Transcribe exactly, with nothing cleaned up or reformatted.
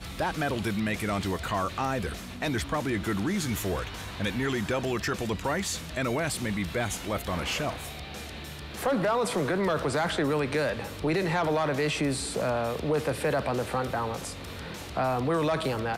That metal didn't make it onto a car either, and there's probably a good reason for it. And at nearly double or triple the price, N O S may be best left on a shelf. Front balance from Goodmark was actually really good. We didn't have a lot of issues uh, with the fit up on the front balance. Um, we were lucky on that.